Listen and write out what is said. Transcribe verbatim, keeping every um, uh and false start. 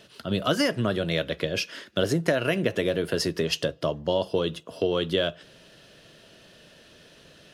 Ami azért nagyon érdekes, mert az Intel rengeteg erőfeszítést tett abba, hogy, hogy